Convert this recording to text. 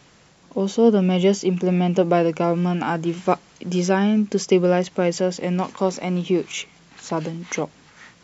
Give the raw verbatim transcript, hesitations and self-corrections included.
also the measures implemented by the government are designed to stabilise prices and not cause any huge sudden drop